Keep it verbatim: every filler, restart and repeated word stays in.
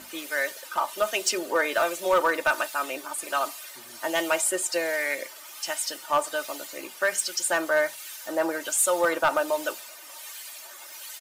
fever, cough, nothing too worried. I was more worried about my family and passing it on. Mm-hmm. And then my sister tested positive on the thirty-first of December, and then we were just so worried about my mum that